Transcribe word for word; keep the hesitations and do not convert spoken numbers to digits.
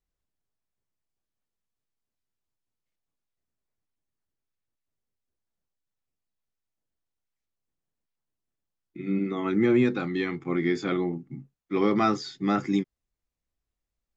No, el mío mío también, porque es algo, lo veo más, más limpio.